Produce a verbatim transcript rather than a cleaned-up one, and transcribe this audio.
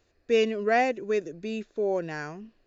been read with before now.